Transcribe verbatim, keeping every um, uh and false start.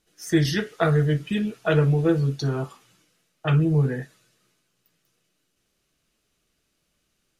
Ses jupes arrivaient pile à la mauvaise hauteur, à mi-mollet.